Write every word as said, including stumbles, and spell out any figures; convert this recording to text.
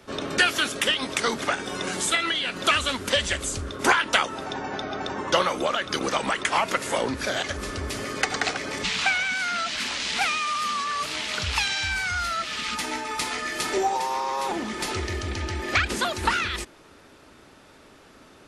This is King Koopa. Send me a dozen pigeons. Pronto! Don't know what I'd do without my carpet phone.